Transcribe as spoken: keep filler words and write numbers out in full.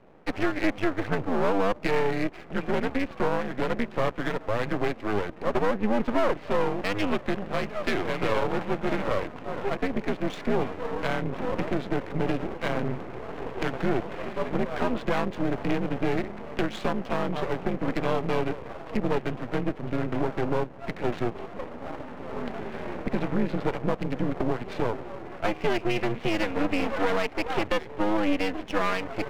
If you're, if you're going to grow up gay, you're going to be strong, you're going to be tough, you're going to find your way through it. Otherwise, you won't survive. So, and you look good in tights, too. And they always look good in tights. I think because they're skilled, and because they're committed, and they're good. When it comes down to it, at the end of the day, there's sometimes, I think that we can all know that people have been prevented from doing the work they love because of, because of reasons that have nothing to do with the work itself. I feel like we even see it in movies where, like, the kid that's bullied is drawing to